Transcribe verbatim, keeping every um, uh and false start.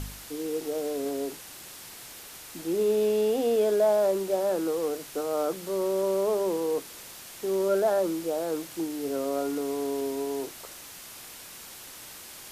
Bilangan ursogbo sulangan kiroluk